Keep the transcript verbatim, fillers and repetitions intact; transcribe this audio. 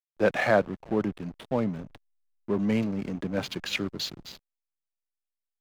that had recorded employment were mainly in domestic services.